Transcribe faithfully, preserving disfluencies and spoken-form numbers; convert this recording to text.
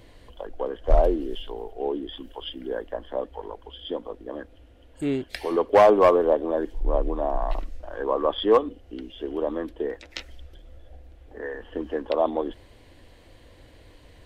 tal cual está, y eso hoy es imposible de alcanzar por la oposición prácticamente. Mm. Con lo cual va a haber alguna, alguna evaluación y seguramente eh, se intentará modificar